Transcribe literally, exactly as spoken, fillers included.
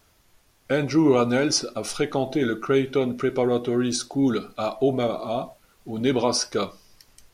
Andrew Rannells a fréquenté le Creighton Preparatory School à Omaha, au Nebraska.